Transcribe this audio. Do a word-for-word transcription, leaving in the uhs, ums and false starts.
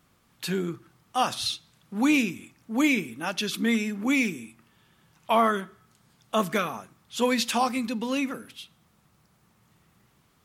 to us. We, we, not just me, we are of God. So he's talking to believers.